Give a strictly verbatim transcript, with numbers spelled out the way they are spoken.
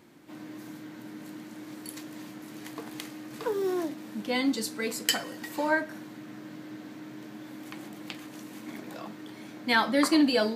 Again, just breaks apart with a fork. There we go. Now, there's going to be a